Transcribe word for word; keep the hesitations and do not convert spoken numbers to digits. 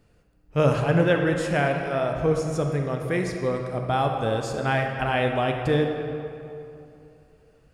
Uh, I know that Rich had uh, posted something on Facebook about this, and I and I liked it.